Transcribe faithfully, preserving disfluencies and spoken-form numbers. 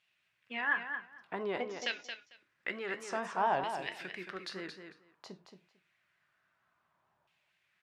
Yeah. And yet, and yet, so, so, and yet it's so hard, isn't it, for people to to. to